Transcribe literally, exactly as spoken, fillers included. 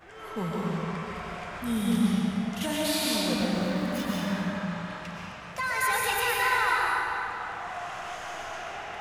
火，你专是我的梦想。大小姐驾到！